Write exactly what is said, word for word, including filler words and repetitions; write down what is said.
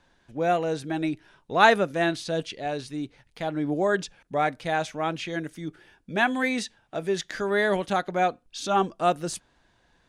as well as many live events such as the Academy Awards broadcast. Ron sharing a few memories of his career. We'll talk about some of the